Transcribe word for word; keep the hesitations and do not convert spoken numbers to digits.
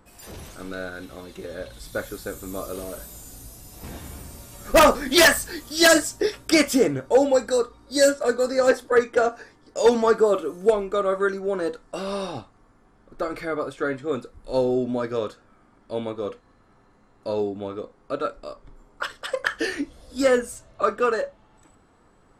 And then I get special sent for Motor Light. Oh, yes! Yes! Get in! Oh my god! Yes, I got the icebreaker! Oh my god, one gun I really wanted. Ah, oh, I don't care about the strange coins. Oh my god. Oh my god. Oh my god. I don't... Uh, yes! I got it!